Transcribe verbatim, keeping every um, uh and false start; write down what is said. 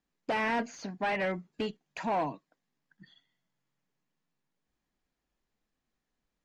That's rather big talk!